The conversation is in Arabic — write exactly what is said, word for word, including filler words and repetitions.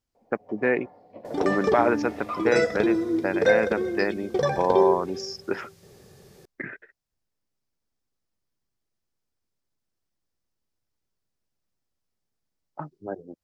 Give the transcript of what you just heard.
ابتدائي، ومن بعد ستة ابتدائي بقيت بني آدم تاني خالص.